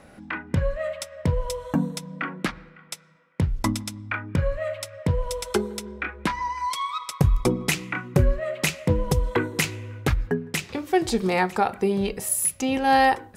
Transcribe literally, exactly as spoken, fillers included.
In front of me, I've got the Stila